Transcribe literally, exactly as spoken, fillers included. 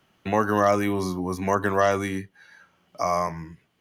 Morgan Rielly was was Morgan Rielly. Um,